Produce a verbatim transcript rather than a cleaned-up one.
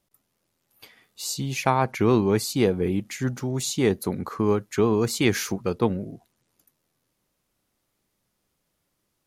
西沙折额蟹为蜘蛛蟹总科折额蟹属的动物。